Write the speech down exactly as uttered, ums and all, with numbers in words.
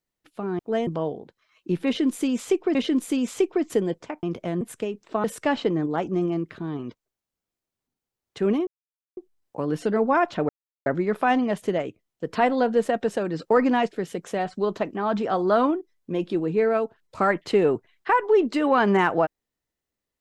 fine, land bold. Efficiency, secret efficiency, secrets in the tech and landscape, fun discussion, enlightening and kind. Tune in or listen or watch, however you're finding us today. The title of this episode is Organized for Success, Will Technology Alone Make You a Hero? Part two. How'd we do on that one?